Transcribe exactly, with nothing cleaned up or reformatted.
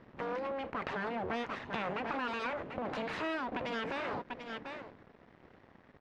ยังไม่ปวดท้องอยู่มากแต่ไม่เป็นไรแล้วหนูกินข้าวเป็นยังไงบ้างเป็นยังไงบ้าง